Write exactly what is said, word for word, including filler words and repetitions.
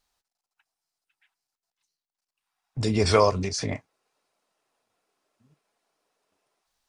Degli esordi, sì.